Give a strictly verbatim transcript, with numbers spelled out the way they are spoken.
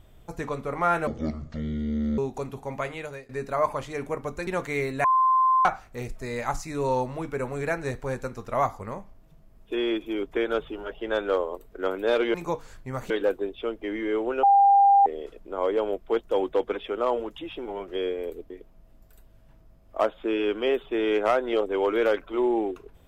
con tu hermano, con, tu, con tus compañeros de, de trabajo allí del cuerpo técnico, que la este, ha sido muy pero muy grande después de tanto trabajo, ¿no? Sí, sí, ustedes no se imaginan lo, los nervios me imagino. Y la tensión que vive uno. Eh, nos habíamos puesto autopresionado muchísimo, porque hace meses, años de volver al club,